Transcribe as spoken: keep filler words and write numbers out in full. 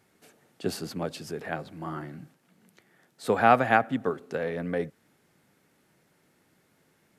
just as much as it has mine. So have a happy birthday, and may